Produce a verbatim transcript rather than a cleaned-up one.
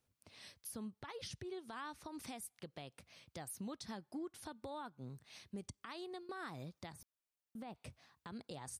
Zum Beispiel war vom Festgebäck das Mutter gut verborgen, mit einem Mal das weg am ersten